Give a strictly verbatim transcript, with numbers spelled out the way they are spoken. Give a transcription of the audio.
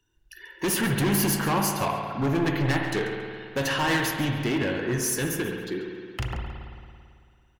This reduces crosstalk within the connector that higher speed data is sensitive to.